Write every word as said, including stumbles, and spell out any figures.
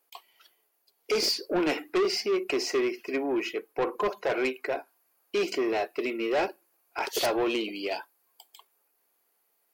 Es una especie que se distribuye por Costa Rica, Isla Trinidad hasta Bolivia.